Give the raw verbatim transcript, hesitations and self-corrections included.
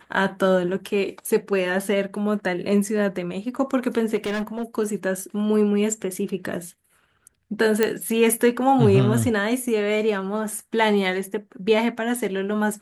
a todo lo que se puede hacer como tal en Ciudad de México, porque pensé que eran como cositas muy, muy específicas. Entonces, sí estoy como muy Ujú. emocionada y sí deberíamos planear este viaje para hacerlo lo más